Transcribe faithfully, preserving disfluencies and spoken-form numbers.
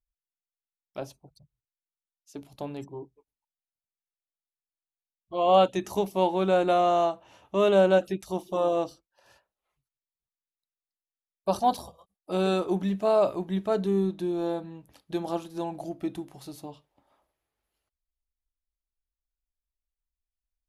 Bah, c'est pour toi. C'est pour ton ego. Oh, t'es trop fort, oh là là. Oh là là, t'es trop fort. Par contre, euh, oublie pas, oublie pas de, de, euh, de me rajouter dans le groupe et tout pour ce soir.